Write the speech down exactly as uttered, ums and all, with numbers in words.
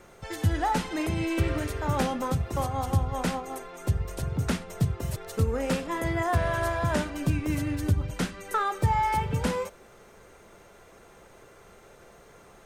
Love me with all my faults, the way I love you, I'm begging.